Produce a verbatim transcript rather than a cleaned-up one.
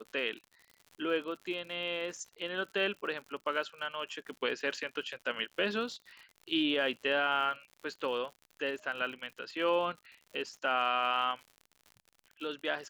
hotel. Luego tienes en el hotel, por ejemplo, pagas una noche que puede ser ciento ochenta mil pesos y ahí te dan pues todo. Te está en la alimentación, está los viajes